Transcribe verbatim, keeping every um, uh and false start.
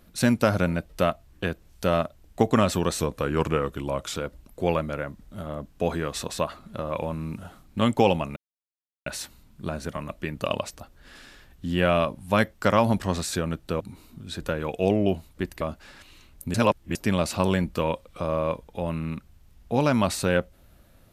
sen tähden, että, että kokonaisuudessaan tai Jordanjokilaaksojen Kuolleanmeren pohjoisosa on noin kolmannes länsirannan pinta-alasta. Ja vaikka rauhanprosessi on nyt, sitä ei ole ollut pitkään, niin palestiinalaishallinto on olemassa ja